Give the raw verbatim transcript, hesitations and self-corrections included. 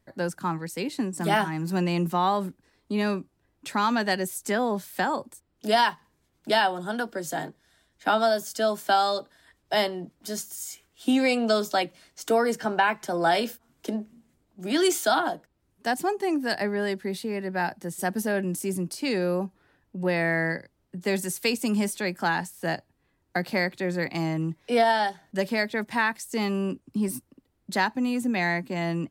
those conversations sometimes yeah. when they involve, you know, trauma that is still felt. Yeah. Yeah, one hundred percent. Trauma that's still felt, and just hearing those, like, stories come back to life can really suck. That's one thing that I really appreciate about this episode in season two, where there's this facing history class that our characters are in. Yeah. The character of Paxton, he's Japanese American,